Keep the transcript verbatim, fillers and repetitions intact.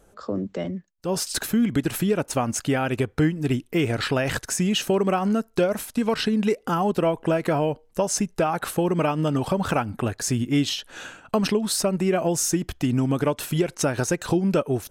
kommt dann. Dass das Gefühl bei der vierundzwanzigjährigen Bündnerin eher schlecht war vor dem Rennen, dürfte wahrscheinlich auch daran gelegen haben, dass sie Tage vor dem Rennen noch am Kränkeln war. Am Schluss haben ihr als Siebte nur gerade vierzehn Sekunden auf